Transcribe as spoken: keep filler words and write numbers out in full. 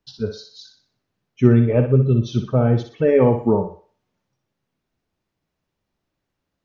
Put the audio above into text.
assists during Edmonton's surprise playoff run.